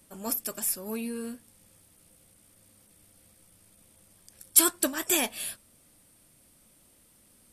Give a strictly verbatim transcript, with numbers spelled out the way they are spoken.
持つとかそういう。ちょっと待て、